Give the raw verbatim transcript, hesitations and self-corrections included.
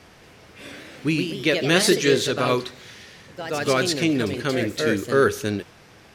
We get messages about God's kingdom coming to earth, and